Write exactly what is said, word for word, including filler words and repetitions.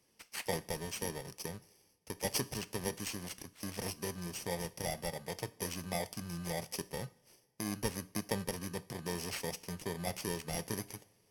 столбове слъгъница. Така че представете си в какви враждебни условия трябва да работят тези малки миньорчета. И да ви питам преди да продължа с още информация, знаете ли